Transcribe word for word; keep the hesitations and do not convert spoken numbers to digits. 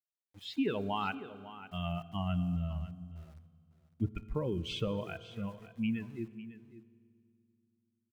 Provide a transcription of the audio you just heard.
You see it a lot, uh, on uh, with the pros. So, uh, so I mean, it, it, it,